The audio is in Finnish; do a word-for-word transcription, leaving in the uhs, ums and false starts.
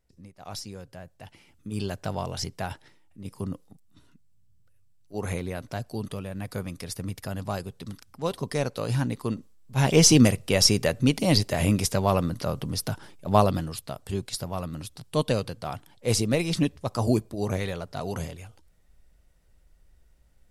niitä asioita, että millä tavalla sitä niin kuin urheilijan tai kuntoilijan näkövinkkelistä, mitkä on ne vaikuttimet. Voitko kertoa ihan niin kuin vähän esimerkkejä siitä, että miten sitä henkistä valmentautumista ja valmennusta, psyykkistä valmennusta toteutetaan esimerkiksi nyt vaikka huippu-urheilijalla tai urheilijalla?